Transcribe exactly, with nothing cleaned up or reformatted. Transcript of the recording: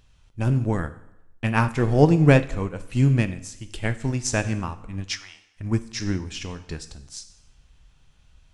None were, and after holding Redcoat a few minutes, he carefully set him up in a tree and withdrew a short distance.